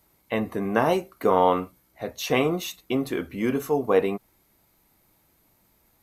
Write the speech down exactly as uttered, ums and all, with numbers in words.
and the night gone had changed into a beautiful wedding.